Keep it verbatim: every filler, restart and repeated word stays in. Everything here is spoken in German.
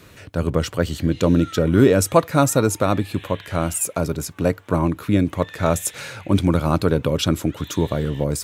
Darüber spreche ich mit Dominique Jaleux. Er ist Podcaster des Barbecue-Podcasts, also des Black, Brown, Queeren Podcasts und Moderator der Deutschlandfunk-Kulturreihe Voice